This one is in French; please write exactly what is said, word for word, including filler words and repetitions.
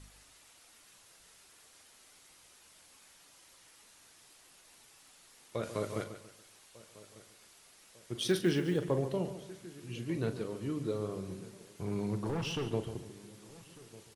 Ouais, ouais, ouais. Tu sais ce que j'ai vu il y a pas longtemps? J'ai vu une interview d'un un grand chef d'entreprise